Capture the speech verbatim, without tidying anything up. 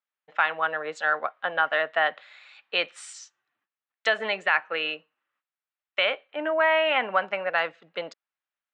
find one reason or another that it's doesn't exactly fit in a way. And one thing that I've been